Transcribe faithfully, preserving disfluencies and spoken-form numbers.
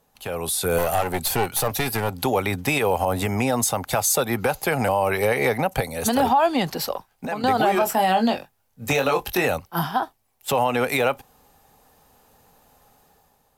Hos Arvid fru. Samtidigt är det en dålig idé att ha en gemensam kassa. Det är bättre om ni har era egna pengar istället. Men nu har de ju inte så. Nej, och nu undrar jag vad ska jag göra nu? Dela upp det igen. Aha. Så har ni era